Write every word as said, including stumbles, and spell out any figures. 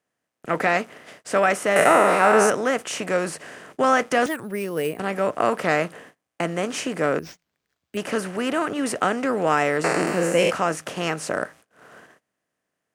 Okay? So I said, oh, how does it lift? She goes, well, it doesn't really. And I go, okay. And then she goes, because we don't use underwires because they cause cancer.